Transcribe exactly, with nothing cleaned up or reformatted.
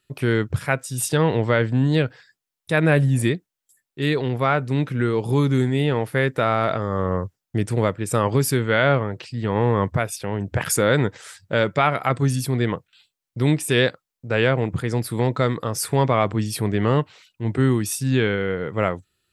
que praticien, on va venir canaliser et on va donc le redonner en fait à un, mettons, on va appeler ça un receveur, un client, un patient, une personne, euh, par apposition des mains. Donc, c'est d'ailleurs, on le présente souvent comme un soin par apposition des mains. On peut aussi, euh, voilà,